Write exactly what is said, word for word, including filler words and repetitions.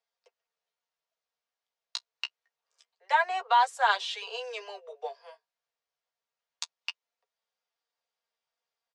Dane basa hwe enyim bobɔ ho.